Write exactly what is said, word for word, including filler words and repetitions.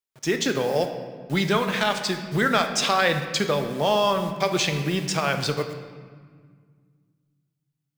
digital, we don't have to, we're not tied to the long publishing lead times of a